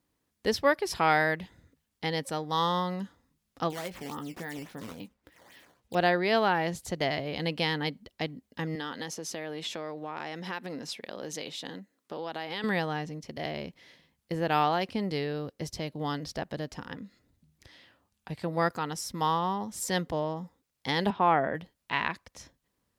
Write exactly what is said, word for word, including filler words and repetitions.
This work is hard, and it's a long, a lifelong journey for me. What I realized today, and again, I, I, I'm not necessarily sure why I'm having this realization, but what I am realizing today is that all I can do is take one step at a time. I can work on a small, simple, and hard act